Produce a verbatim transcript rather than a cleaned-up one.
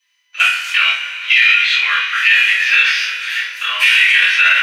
don't use or forget exists, then I'll show you guys that.